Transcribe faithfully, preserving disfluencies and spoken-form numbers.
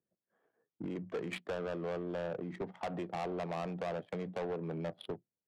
يبدأ يشتغل ولا يشوف حد يتعلم عنده علشان يطور من نفسه.